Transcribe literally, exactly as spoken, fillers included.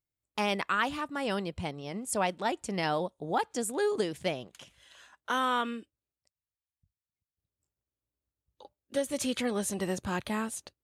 And I have my own opinion, so I'd like to know, what does Lulu think? Um, does the teacher listen to this podcast?